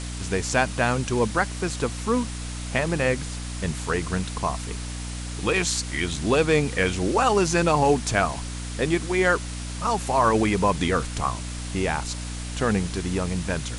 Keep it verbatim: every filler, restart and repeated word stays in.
as they sat down to a breakfast of fruit, ham and eggs, and fragrant coffee. This is living as well as in a hotel, and yet we are... How far are we above the Earth, Tom? He asked, turning to the young inventor.